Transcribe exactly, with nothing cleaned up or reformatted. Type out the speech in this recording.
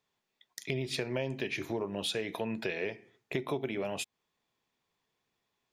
Inizialmente ci furono sei contee che coprivano